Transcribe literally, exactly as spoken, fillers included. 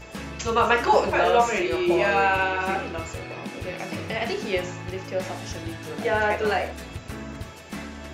No, but Michael quite long already. Yeah. He loves Singapore. Okay, okay. And I think he has lived here sufficiently to like. Yeah, to like